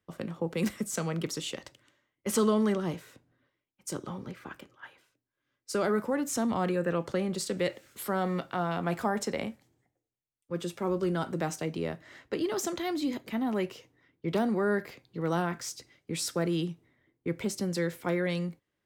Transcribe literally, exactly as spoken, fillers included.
and hoping that someone gives a shit. It's a lonely life. It's a lonely fucking life. So I recorded some audio that I'll play in just a bit from uh, my car today, which is probably not the best idea. But you know, sometimes you kind of like, you're done work, you're relaxed, you're sweaty, your pistons are firing,